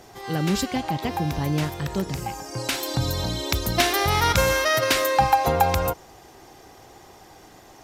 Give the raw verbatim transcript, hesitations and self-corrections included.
La música que t'acompanya a tot arreu.